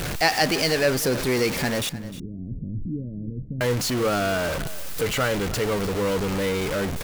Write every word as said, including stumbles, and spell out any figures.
at, at the end of episode three, they kind of trying to uh, they're trying to take over the world, and they are